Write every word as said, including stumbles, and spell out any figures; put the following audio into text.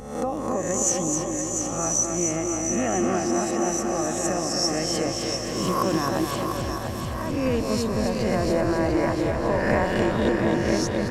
Toľko vecí vlastne nielen u nás na Slovensku, ale v celom svete vykonávať. Milí poslucháči Rádia Mária, o krátky